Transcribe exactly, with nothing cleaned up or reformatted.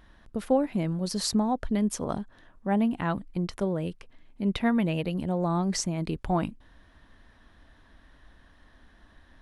Before him was a small peninsula running out into the lake and terminating in a long sandy point.